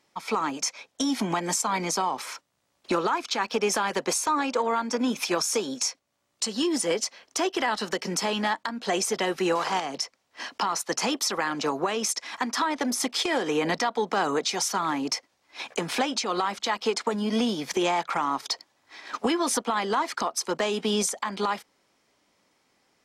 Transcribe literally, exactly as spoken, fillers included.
a flight, even when the sign is off. Your life jacket is either beside or underneath your seat. To use it, take it out of the container and place it over your head. Pass the tapes around your waist and tie them securely in a double bow at your side. Inflate your life jacket when you leave the aircraft. We will supply life cots for babies and life